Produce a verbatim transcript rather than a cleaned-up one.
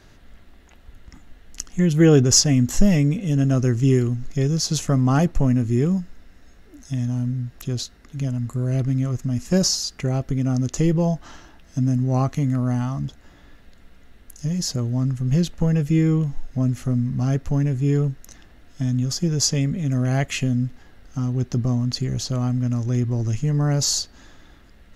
Here's really the same thing in another view. Okay, this is from my point of view, and I'm just, again, I'm grabbing it with my fists, dropping it on the table, and then walking around. Okay, so one from his point of view, one from my point of view, and you'll see the same interaction uh, with the bones here. So I'm going to label the humerus,